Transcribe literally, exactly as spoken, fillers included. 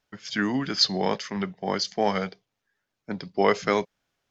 withdrew the sword from the boy's forehead, and the boy fell.